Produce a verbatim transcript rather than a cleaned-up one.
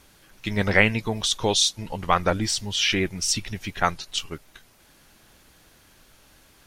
gingen Reinigungskosten und Vandalismusschäden signifikant zurück.